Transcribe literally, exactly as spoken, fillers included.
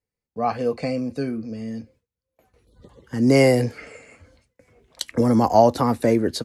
Raheel came through, man. And then one of my all-time favorites